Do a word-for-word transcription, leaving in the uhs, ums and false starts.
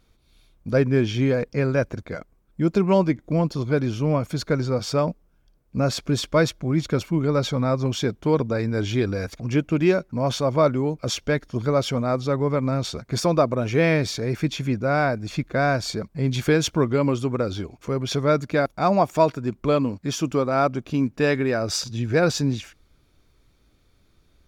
da energia elétrica. E o Tribunal de Contas realizou uma fiscalização nas principais políticas públicas relacionadas ao setor da energia elétrica. A auditoria nossa avaliou aspectos relacionados à governança, questão da abrangência, efetividade, eficácia em diferentes programas do Brasil. Foi observado que há uma falta de plano estruturado que integre as diversas